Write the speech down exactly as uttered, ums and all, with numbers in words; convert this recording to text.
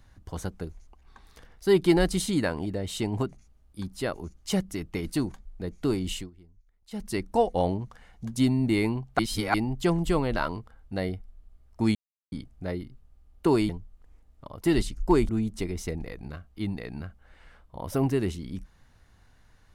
菩萨道。所以今仔这世人伊来成佛，伊才有遮济地主来对伊修行，遮济国王、人民、大神种种的人来归依来对应。哦，这就是过累积的善缘呐、因缘呐。哦，所以这就是伊